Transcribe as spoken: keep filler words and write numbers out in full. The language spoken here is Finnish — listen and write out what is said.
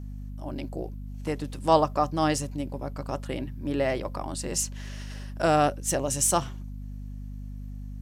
on niin kuin tietyt vallakkaat naiset, niin kuin vaikka Katrin Millet, joka on siis ö, sellaisessa